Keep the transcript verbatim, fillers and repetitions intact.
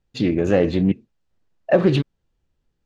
antigas, é, de, mi- é porque de